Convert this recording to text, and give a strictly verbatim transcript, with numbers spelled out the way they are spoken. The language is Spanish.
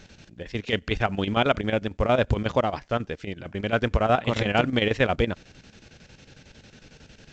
decir que empieza muy mal la primera temporada, después mejora bastante. En fin, la primera temporada Correcto. En general merece la pena.